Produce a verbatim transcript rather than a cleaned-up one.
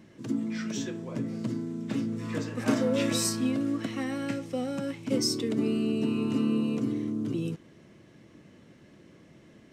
intrusive way. Because it hasn't changed. Of course you have a history.